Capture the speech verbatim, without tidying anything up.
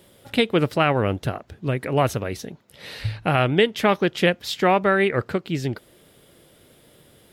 cake with a flower on top, like lots of icing. Uh, mint chocolate chip, strawberry, or cookies and